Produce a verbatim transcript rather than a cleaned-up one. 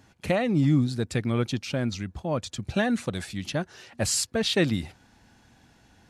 can use the Technology Trends report to plan for the future, especially